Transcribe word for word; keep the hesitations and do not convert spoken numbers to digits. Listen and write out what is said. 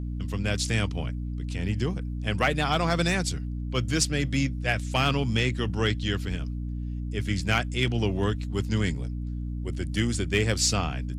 And from that standpoint, but can he do it? And right now, I don't have an answer. But this may be that final make or break year for him. If he's not able to work with New England, with the dudes that they have signed, the